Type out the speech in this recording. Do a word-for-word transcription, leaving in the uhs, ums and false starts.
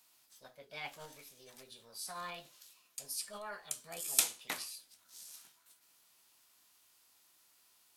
Flip it back over to the original side and score a breakaway piece.